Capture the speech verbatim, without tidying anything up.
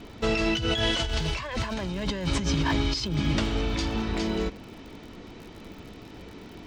你看着他们，你会觉得自己很幸运。